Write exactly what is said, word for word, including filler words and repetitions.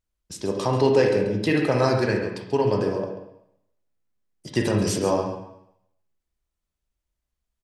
ですけど、関東大会に行けるかなぐらいのところまでは行けたんですが、